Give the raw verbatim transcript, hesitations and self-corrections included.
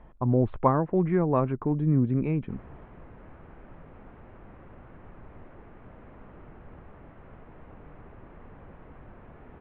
a most powerful geological denuding agent.